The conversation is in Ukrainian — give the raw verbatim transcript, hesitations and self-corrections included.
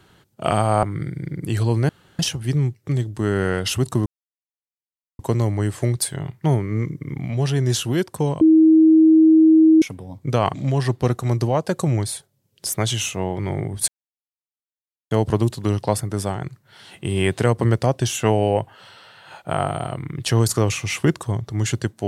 А, і головне, щоб він якби швидко виконував мою функцію. Ну, може і не швидко. Що було? Да, можу порекомендувати комусь. Це значить, що ну, в цього продукту дуже класний дизайн. І треба пам'ятати, що е, чого я сказав, що швидко, тому що, типу,